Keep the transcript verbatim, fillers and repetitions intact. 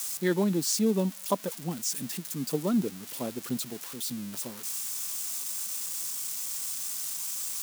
"We are going to seal them up at once and take them to London," replied the principal person in authority.